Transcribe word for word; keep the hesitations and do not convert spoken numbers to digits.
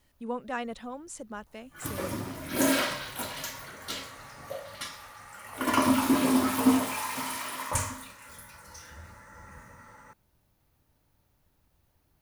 You won't dine at home? Said Matvei.